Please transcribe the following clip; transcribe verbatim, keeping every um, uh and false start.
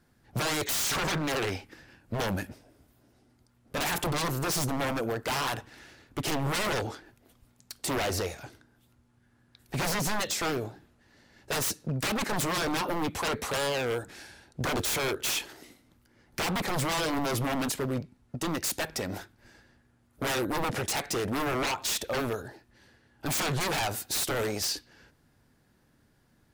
very extraordinary moment. But I have to believe that this is the moment where God became real to Isaiah. Because isn't it true that God becomes real not when we pray a prayer or go to church. God becomes real in those moments where we didn't expect him, where we were protected, we were watched over. I'm sure you have stories